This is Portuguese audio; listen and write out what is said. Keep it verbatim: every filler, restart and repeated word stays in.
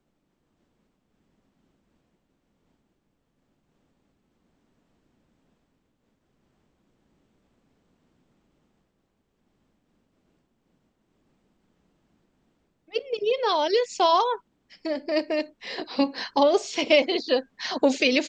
Menina, olha só. Ou seja, o filho